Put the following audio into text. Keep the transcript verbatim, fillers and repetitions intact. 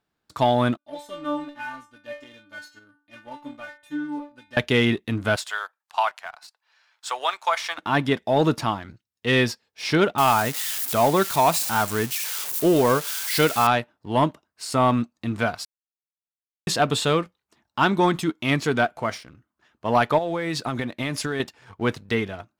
Colin, also known as the Decade Investor, and welcome back to the Decade Investor podcast. So one question I get all the time is, should I dollar cost average or should I lump sum invest? In this episode, I'm going to answer that question. But like always, I'm going to answer it with data.